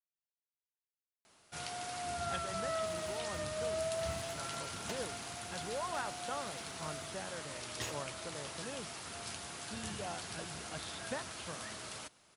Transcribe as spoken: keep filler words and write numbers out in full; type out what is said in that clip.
As I mentioned, we were all on Philly, not supposed to do. As we're all outside on Saturday or Sunday afternoon, the uh, a, a spectrum